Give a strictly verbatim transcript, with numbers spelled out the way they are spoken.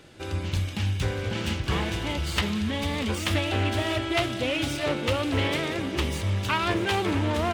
I've had so many say that the days of romance are no more.